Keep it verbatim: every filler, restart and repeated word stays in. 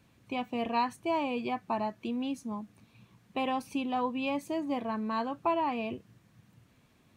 te aferraste a ella para ti mismo, pero si la hubieses derramado para él,